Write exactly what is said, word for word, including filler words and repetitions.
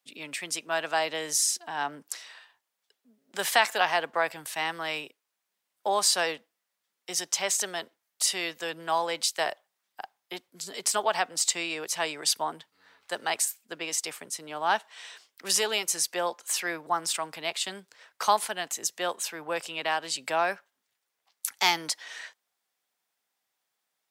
your intrinsic motivators. Um, the fact that I had a broken family also is a testament to the knowledge that it, it's not what happens to you, it's how you respond that makes the biggest difference in your life. Resilience is built through one strong connection. Confidence is built through working it out as you go. And